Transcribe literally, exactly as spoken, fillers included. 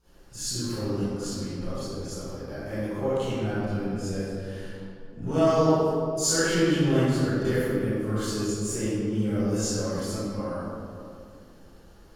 sue for links being posted and stuff like that. And the court came out to it and said, well, search engine links are different versus, say, me or Alyssa or some or